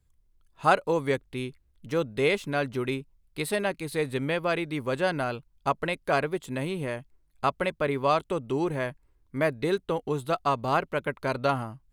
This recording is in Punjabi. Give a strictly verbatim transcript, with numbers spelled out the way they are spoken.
ਹਰ ਉਹ ਵਿਅਕਤੀ ਜੋ ਦੇਸ਼ ਨਾਲ ਜੁੜੀ ਕਿਸੇ ਨਾ ਕਿਸੇ ਜ਼ਿੰਮੇਵਾਰੀ ਦੀ ਵਜ੍ਹਾ ਨਾਲ ਆਪਣੇ ਘਰ ਵਿੱਚ ਨਹੀਂ ਹੈ, ਆਪਣੇ ਪਰਿਵਾਰ ਤੋਂ ਦੂਰ ਹੈ, ਮੈਂ ਦਿਲ ਤੋਂ ਉਸ ਦਾ ਆਭਾਰ ਪ੍ਰਗਟ ਕਰਦਾ ਹਾਂ।